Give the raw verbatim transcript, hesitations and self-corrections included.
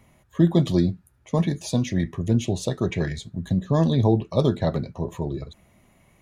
Frequently, twentieth century provincial secretaries would concurrently hold other cabinet portfolios.